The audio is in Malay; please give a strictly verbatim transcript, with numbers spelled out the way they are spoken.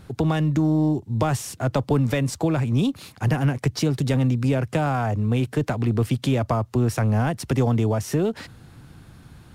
pemandu bas ataupun van sekolah ini, anak-anak kecil tu jangan dibiarkan. Mereka tak boleh berfikir apa-apa sangat seperti orang dewasa.